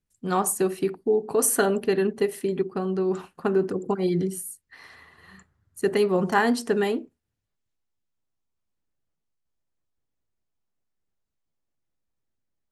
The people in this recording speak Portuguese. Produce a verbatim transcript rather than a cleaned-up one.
Nossa, eu fico coçando querendo ter filho quando, quando eu tô com eles. Você tem vontade também?